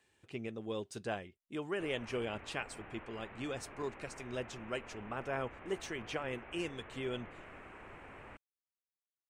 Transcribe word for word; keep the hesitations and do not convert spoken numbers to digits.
in the world today. You'll really enjoy our chats with people like U S broadcasting legend Rachel Maddow, literary giant Ian McEwan,